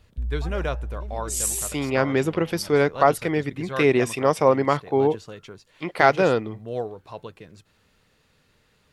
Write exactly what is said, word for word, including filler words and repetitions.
Sim, a mesma professora quase que a minha vida inteira. E assim, nossa, ela me marcou em cada ano.